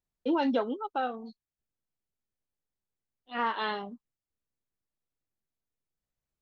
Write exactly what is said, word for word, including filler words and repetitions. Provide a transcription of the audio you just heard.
Nguyễn Quang Dũng có phải không? À à